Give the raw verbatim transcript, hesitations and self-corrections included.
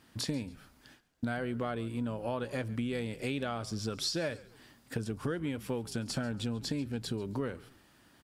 Team. Now everybody, you know, all the F B A and A D O S is upset because the Caribbean folks done turned Juneteenth into a grift.